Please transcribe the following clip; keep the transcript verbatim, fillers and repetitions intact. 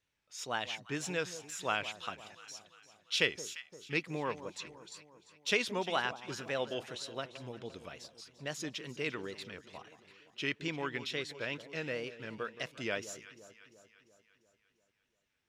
slash business slash podcast. Chase, make more of what's yours. Chase mobile app is available for select mobile devices. Message and data rates may apply. J P Morgan Chase Bank, N A, member F D I C.